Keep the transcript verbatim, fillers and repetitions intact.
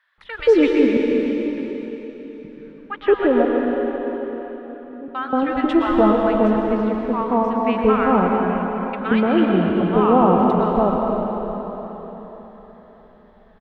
Through Mystery. Which of them? Gone through the twelve points of physical halls of Behar, reminding you of the law of twelve.